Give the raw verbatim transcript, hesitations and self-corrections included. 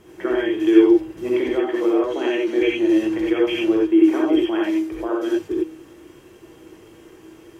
trying to do in conjunction with our planning commission and in conjunction with the county's planning department